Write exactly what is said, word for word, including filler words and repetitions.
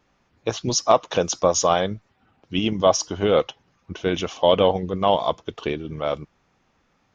Es muss abgrenzbar sein, wem was gehört und welche Forderungen genau abgetreten werden.